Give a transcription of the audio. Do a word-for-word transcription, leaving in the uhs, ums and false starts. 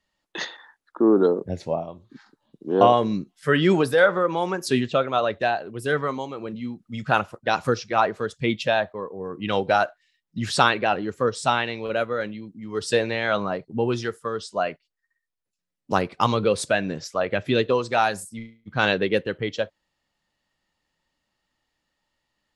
Cool though. That's wild. Yeah. Um, for you, was there ever a moment? So you're talking about like that. Was there ever a moment when you you kind of got first got your first paycheck, or or you know got you signed got your first signing, whatever, and you you were sitting there and like, what was your first like like I'm gonna go spend this? Like I feel like those guys, you, you kind of they get their paycheck